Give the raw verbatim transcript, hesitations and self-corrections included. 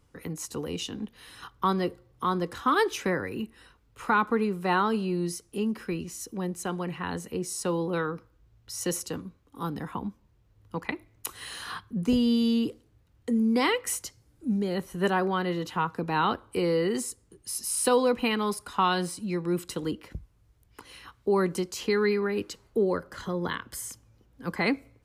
installation. On the on the contrary, property values increase when someone has a solar system on their home. Okay. The next myth that I wanted to talk about is solar panels cause your roof to leak or deteriorate or collapse. Okay.